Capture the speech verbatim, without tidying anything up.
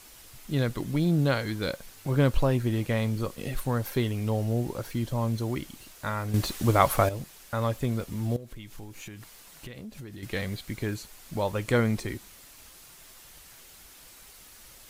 you know, but we know that we're going to play video games if we're feeling normal a few times a week and without fail. And I think that more people should get into video games because, well, they're going to.